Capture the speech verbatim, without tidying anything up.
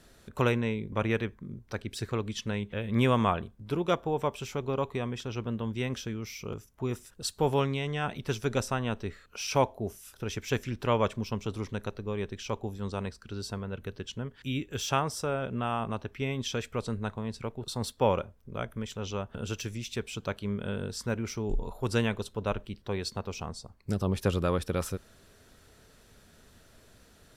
kolejnej bariery takiej psychologicznej nie łamali. Druga połowa przyszłego roku, ja myślę, że będą większy już wpływ spowolnienia i też wygasania tych szoków, które się przefiltrować muszą przez różne kategorie tych szoków związanych z kryzysem energetycznym i szanse na, na te pięć do sześciu procent na koniec roku są spore. Tak? Myślę, że rzeczywiście przy takim scenariuszu chłodzenia gospodarki to jest na to szansa. No to myślę, że dałeś teraz